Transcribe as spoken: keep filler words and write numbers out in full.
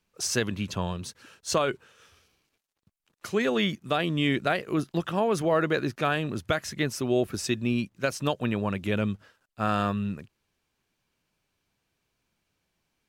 seventy times. So clearly they knew they it was. Look, I was worried about this game. It was backs against the wall for Sydney. That's not when you want to get them. Um,